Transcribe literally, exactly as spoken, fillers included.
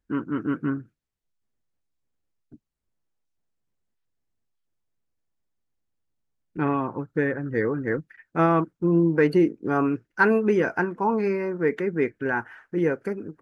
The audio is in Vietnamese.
ừ, ừ, ừ, ừ. Ờ, ok, anh hiểu, anh hiểu. Ờ, ừm, vậy thì ừm, anh bây giờ anh có nghe về cái việc là bây giờ cái